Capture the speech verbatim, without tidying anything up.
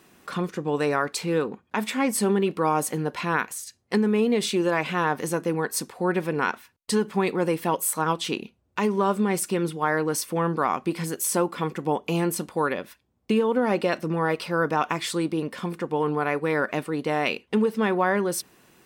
comfortable they are too. I've tried so many bras in the past, and the main issue that I have is that they weren't supportive enough, to the point where they felt slouchy. I love my Skims wireless form bra because it's so comfortable and supportive. The older I get, the more I care about actually being comfortable in what I wear every day. And with my wireless